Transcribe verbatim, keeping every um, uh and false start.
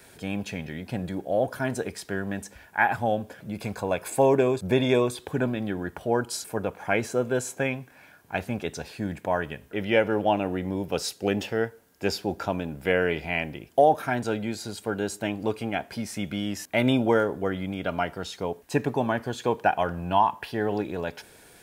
Game changer. You can do all kinds of experiments at home. You can collect photos, videos, put them in your reports. For the price of this thing, I think it's a huge bargain. If you ever want to remove a splinter, this will come in very handy. All kinds of uses for this thing, looking at P C Bs, anywhere where you need a microscope. Typical microscope that are not purely electric.